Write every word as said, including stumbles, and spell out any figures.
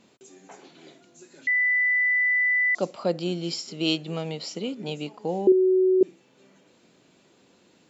как обходились с ведьмами в средневековье.